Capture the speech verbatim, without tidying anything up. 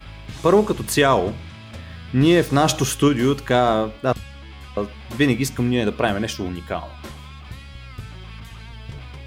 Първо като цяло, ние в нашото студио така, да, винаги искам ние да правим нещо уникално.